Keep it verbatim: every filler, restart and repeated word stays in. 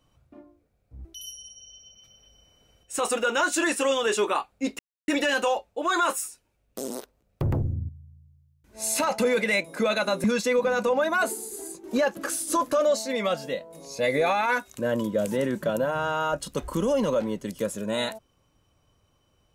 さあ、それでは何種類揃うのでしょうか。行ってみたいなと思います。さあ、というわけで、クワガタ工夫していこうかなと思います。いや、くそ楽しみ、マジで。じゃあ、いくよー。何が出るかなー。ちょっと黒いのが見えてる気がするね。